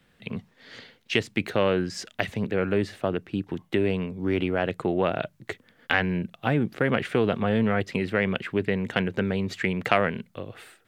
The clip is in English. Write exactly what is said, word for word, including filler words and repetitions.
just because I think there are loads of other people doing really radical work. And I very much feel that my own writing is very much within kind of the mainstream current of